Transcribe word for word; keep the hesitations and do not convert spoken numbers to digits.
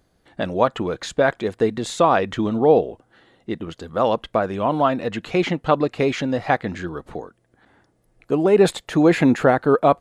and what to expect if they decide to enroll. It was developed by the online education publication The Hechinger Report. The latest tuition tracker